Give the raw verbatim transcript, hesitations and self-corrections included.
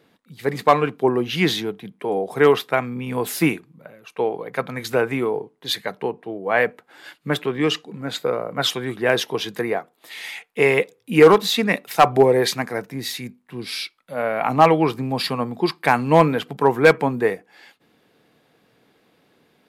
η κυβέρνηση πάνω υπολογίζει ότι το χρέος θα μειωθεί στο εκατόν εξήντα δύο τοις εκατό του ΑΕΠ μέσα στο, μέσα στο δύο χιλιάδες είκοσι τρία. Ε, η ερώτηση είναι, θα μπορέσει να κρατήσει τους ε, ανάλογους δημοσιονομικούς κανόνες που προβλέπονται